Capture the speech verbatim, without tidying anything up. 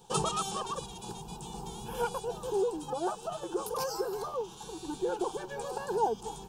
Bayang tadi gue panjang, lu. Udah dia dokter di lahat.